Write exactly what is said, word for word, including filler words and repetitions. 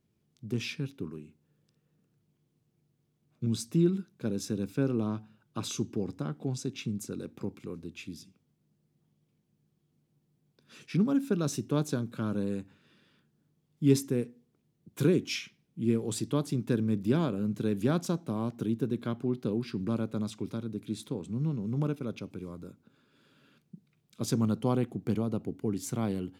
deșertului. Un stil care se referă la a suporta consecințele propriilor decizii. Și nu mă refer la situația în care este treci, e o situație intermediară între viața ta trăită de capul tău și umblarea ta în ascultare de Hristos. Nu, nu, nu, nu mă refer la acea perioadă. Asemănătoare cu perioada poporului Israel